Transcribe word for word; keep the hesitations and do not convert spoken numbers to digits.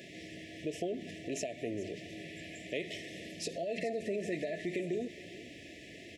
the phone, it'll start playing music, right? So all kinds of things like that we can do.